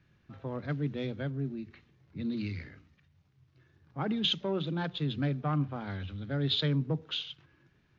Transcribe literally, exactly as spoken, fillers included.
For every day of every week in the year. Why do you suppose the Nazis made bonfires of the very same books